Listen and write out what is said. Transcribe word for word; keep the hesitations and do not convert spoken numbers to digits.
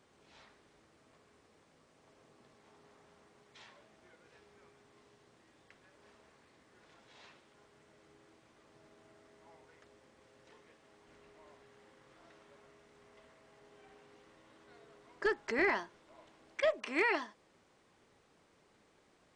Good girl. Good girl.